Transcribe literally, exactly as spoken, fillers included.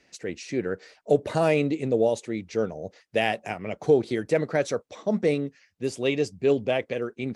straight shooter, opined in the Wall Street Journal that, I'm going to quote here, Democrats are pumping this latest Build Back Better income